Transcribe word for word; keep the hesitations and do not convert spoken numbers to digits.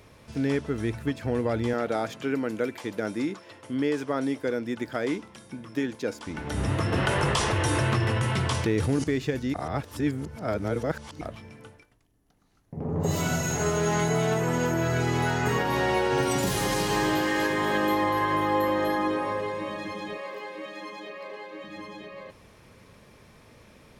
ਨੇ ਭਵਿੱਖ ਵਿੱਚ ਹੋਣ ਵਾਲੀਆਂ ਰਾਸ਼ਟਰ ਮੰਡਲ ਖੇਡਾਂ ਦੀ ਮੇਜ਼ਬਾਨੀ ਕਰਨ ਦੀ ਦਿਖਾਈ ਦਿਲਚਸਪੀ। ਤੇ ਹੁਣ ਪੇਸ਼ ਹੈ ਜੀ ਆਸਿਫ ਅਨਵਰ।